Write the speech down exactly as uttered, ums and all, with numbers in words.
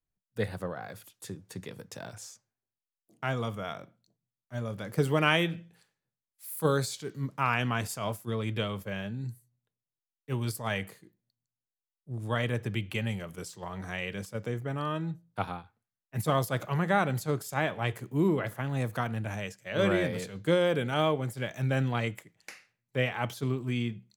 they have arrived to to give it to us. I love that. I love that. Because when I first, I myself really dove in, it was like right at the beginning of this long hiatus that they've been on. Uh-huh. And so I was like, oh my God, I'm so excited. Like, ooh, I finally have gotten into Highest Coyote. Right. It was so good. And oh, when's it? And then like they absolutely